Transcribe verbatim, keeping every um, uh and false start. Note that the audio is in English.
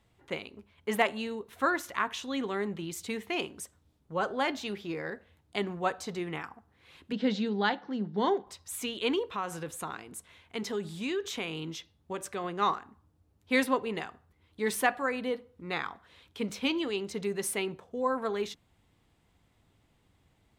thing is that you first actually learn these two things: what led you here and what to do now. Because you likely won't see any positive signs until you change what's going on. Here's what we know. You're separated now, continuing to do the same poor relationship.